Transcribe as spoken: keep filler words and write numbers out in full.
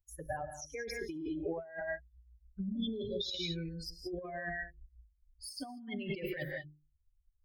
It's about scarcity or money issues or so many different